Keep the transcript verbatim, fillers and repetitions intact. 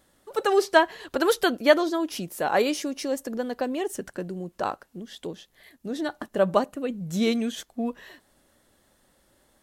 Потому что, потому что я должна учиться. А я еще училась тогда на коммерции. Так я думаю, так, ну что ж, нужно отрабатывать денежку.